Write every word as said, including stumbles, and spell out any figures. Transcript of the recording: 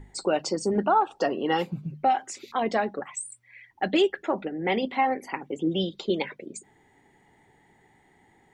squirters in the bath, don't you know? But I digress. A big problem many parents have is leaky nappies.